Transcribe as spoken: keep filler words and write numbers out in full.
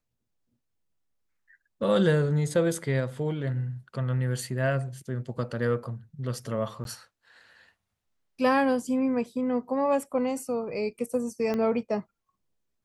Hola, ni sabes que a full en- con la universidad estoy un poco atareado con los trabajos. Claro, sí me imagino. ¿Cómo vas con eso? Eh, ¿qué estás estudiando ahorita?